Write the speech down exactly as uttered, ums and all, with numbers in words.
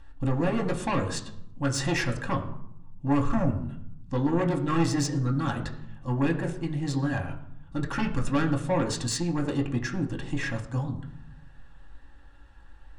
But away in the forest, whence he hath come, Wahun, the lord of noises in the night, awaketh in his lair, and creepeth round the forest to see whether it be true that Hish hath gone.